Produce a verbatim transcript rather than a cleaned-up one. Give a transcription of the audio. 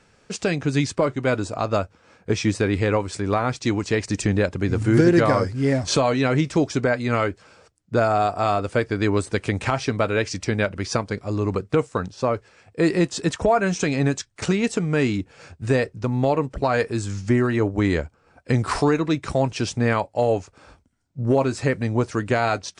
Interesting, because he spoke about his other issues that he had obviously last year, which actually turned out to be the vertigo. Vertigo, yeah. So, you know, he talks about, you know, the uh, the fact that there was the concussion, but it actually turned out to be something a little bit different. So it, it's it's quite interesting, and it's clear to me that the modern player is very aware, incredibly conscious now of what is happening with regards